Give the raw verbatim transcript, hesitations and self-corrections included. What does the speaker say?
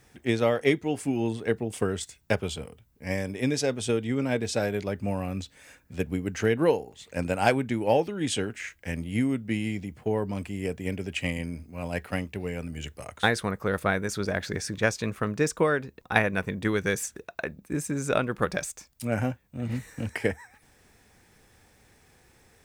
is our April Fool's April first episode. And in this episode, you and I decided, like morons, that we would trade roles. And then I would do all the research, and you would be the poor monkey at the end of the chain while I cranked away on the music box. I just want to clarify, this was actually a suggestion from Discord. I had nothing to do with this. This is under protest. Uh-huh. Uh-huh. Okay.